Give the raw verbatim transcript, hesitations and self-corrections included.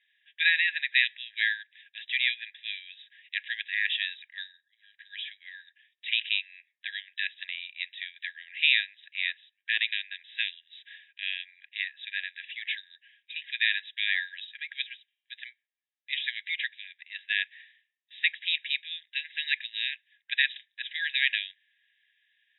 But that is an example where a studio implodes and From Its Ashes are workers who are taking their own destiny into their own hands and betting on themselves, um, and so that in the future, hopefully that inspires. I think what's, what's interesting with Future Club is that sixteen people doesn't sound like a lot, but that's as far as I know.